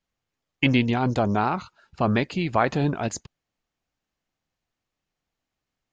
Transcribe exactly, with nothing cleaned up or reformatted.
In den Jahren danach war Mackie weiterhin als